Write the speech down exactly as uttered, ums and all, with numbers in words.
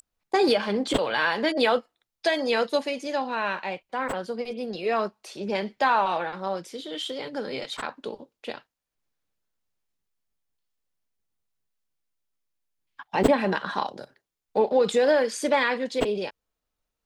但也很久啦。那你要，但你要坐飞机的话，哎，当然了，坐飞机你又要提前到，然后其实时间可能也差不多这样。环境还蛮好的。我我觉得西班牙就这一点。